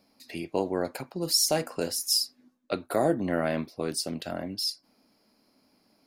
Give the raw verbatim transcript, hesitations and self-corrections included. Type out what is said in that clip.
people were a couple of cyclists, a gardener I employed sometimes.